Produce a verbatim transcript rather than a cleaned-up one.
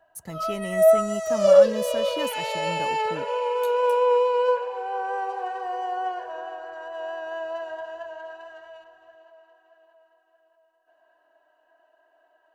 fuskanci yanayin sanyi kan ma'aunin Celsius ashirin da uku.